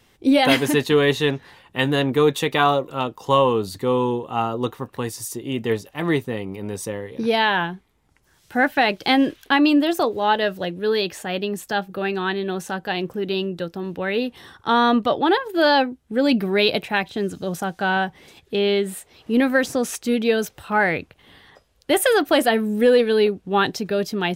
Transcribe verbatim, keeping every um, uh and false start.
yeah. type of situation. And then go check out uh, clothes. Go uh, look for places to eat. There's everything in this area. Yeah. Perfect. And I mean, there's a lot of like really exciting stuff going on in Osaka, including Dotonbori. Um, but one of the really great attractions of Osaka is Universal Studios Park. This is a place I really, really want to go to my,